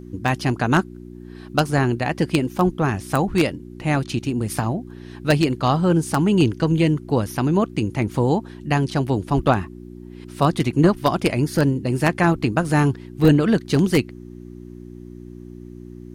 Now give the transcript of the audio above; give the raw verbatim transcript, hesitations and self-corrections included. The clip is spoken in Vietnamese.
ba trăm ca mắc. Bắc Giang đã thực hiện phong tỏa sáu huyện theo chỉ thị mười sáu và hiện có hơn sáu mươi nghìn công nhân của sáu mươi mốt tỉnh, thành phố đang trong vùng phong tỏa. Phó Chủ tịch nước Võ Thị Ánh Xuân đánh giá cao tỉnh Bắc Giang vừa nỗ lực chống dịch,